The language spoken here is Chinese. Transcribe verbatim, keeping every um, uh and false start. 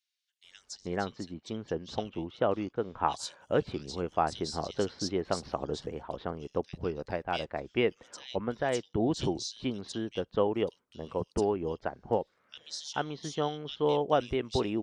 你让自己精神充足，效率更好，而且你会发现哈，这个世界上少了谁，好像也都不会有太大的改变。我们在独处静思的周六能够多有斩获。阿明师兄说万变不离